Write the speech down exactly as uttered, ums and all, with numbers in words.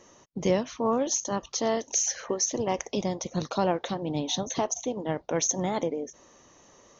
Therefore, subjects who select identical color combinations have similar personalities.